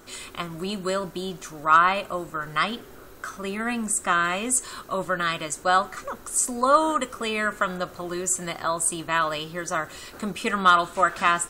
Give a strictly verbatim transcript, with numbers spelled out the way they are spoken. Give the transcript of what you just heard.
And we will be dry overnight, clearing skies overnight as well. Kind of slow to clear from the Palouse and the L C Valley. Here's our computer model forecast.